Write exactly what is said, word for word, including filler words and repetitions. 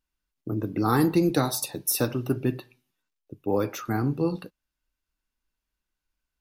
When the blinding dust had settled a bit, the boy trembled